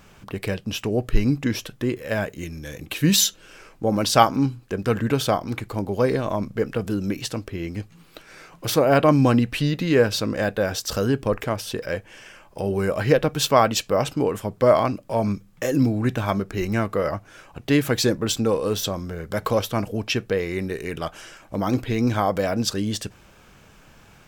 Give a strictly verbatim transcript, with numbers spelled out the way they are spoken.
bliver kaldt den store pengedyst. Det er en, en quiz, hvor man sammen, dem der lytter sammen, kan konkurrere om, hvem der ved mest om penge. Og så er der Moneypedia, som er deres tredje podcastserie. Og, og her der besvarer de spørgsmål fra børn om alt muligt, der har med penge at gøre. Og det er for eksempel sådan noget som, hvad koster en rutsjebane, eller hvor mange penge har verdens rigeste.